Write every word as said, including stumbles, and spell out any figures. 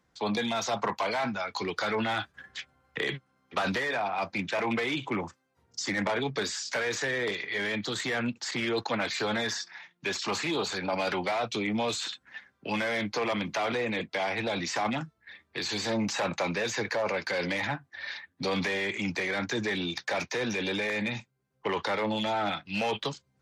responden más a propaganda, a colocar una eh, bandera, a pintar un vehículo. Sin embargo, pues trece eventos sí han sido con acciones de explosivos. En la madrugada tuvimos un evento lamentable en el peaje La Lizama, eso es en Santander, cerca de Barrancabermeja, donde integrantes del cartel del E L N colocaron una moto